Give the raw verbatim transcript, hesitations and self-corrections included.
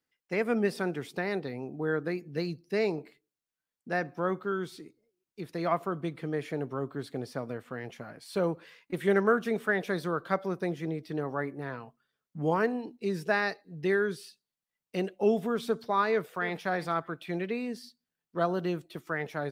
they have a misunderstanding where they, they think that brokers, if they offer a big commission, a broker is going to sell their franchise. So if you're an emerging franchise, there are a couple of things you need to know right now. One is that there's an oversupply of franchise opportunities relative to franchise